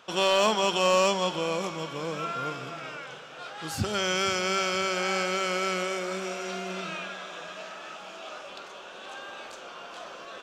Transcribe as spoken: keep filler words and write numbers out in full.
مقام مقام مقام مقام حسين